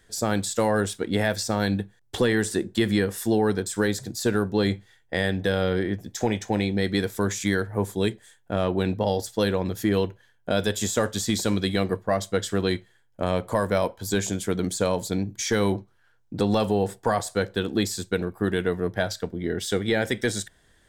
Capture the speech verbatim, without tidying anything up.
signed stars, but you have signed players that give you a floor that's raised considerably. And uh, twenty twenty may be the first year, hopefully, uh, when ball's played on the field, uh, that you start to see some of the younger prospects really uh, carve out positions for themselves and show the level of prospect that at least has been recruited over the past couple of years. So, yeah, I think this is